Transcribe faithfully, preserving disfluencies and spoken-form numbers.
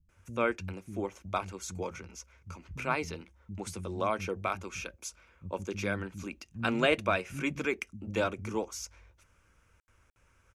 third and the fourth Battle Squadrons, comprising most of the larger battleships of the German fleet, and led by Friedrich der Grosse.